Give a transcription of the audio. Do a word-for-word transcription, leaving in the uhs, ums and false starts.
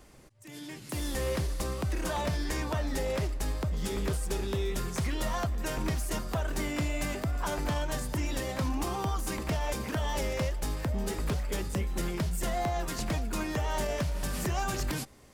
Ее сверлили взглядами все парни. Она на стиле, музыка играет. Не подходи к ней, девочка гуляет. Девочка